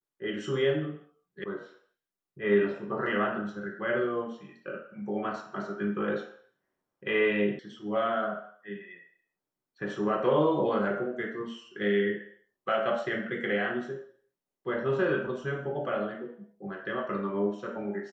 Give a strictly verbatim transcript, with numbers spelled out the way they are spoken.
e ir subiendo, eh, pues, eh, las fotos relevantes, no sé, recuerdos y estar un poco más, más atento a eso. Eh, se suba, eh, se suba todo o dejar como que estos eh, backups siempre creándose. Pues no sé, de pronto soy un poco paranoico con, con el tema, pero no me gusta como que